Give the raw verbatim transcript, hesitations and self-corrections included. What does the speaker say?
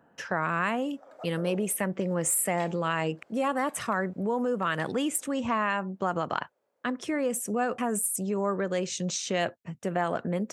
try. You know, maybe something was said like, yeah, that's hard. We'll move on. At least we have blah, blah, blah. I'm curious, what has your relationship development